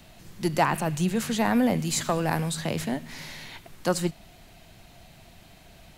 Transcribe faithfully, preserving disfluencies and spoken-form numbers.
de data die we verzamelen en die scholen aan ons geven, dat we